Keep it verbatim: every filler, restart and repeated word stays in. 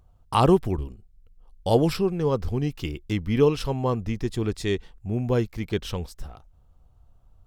আরও পড়ুন, অবসর নেওয়া ধোনিকে এই বিরল সম্মান দিতে চলেছে মুম্বই ক্রিকেট সংস্থা